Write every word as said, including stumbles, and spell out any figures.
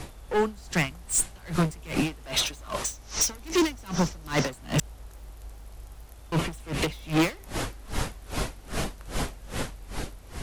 own strengths that are going to get you the best results. So I'll give you an example from my business. Focus for this year